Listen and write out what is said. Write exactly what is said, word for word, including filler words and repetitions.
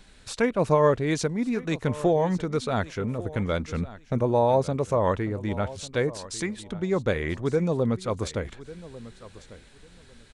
State authorities immediately conform to this action of the Convention, and the laws and authority of the United States cease to be obeyed within the limits of the state.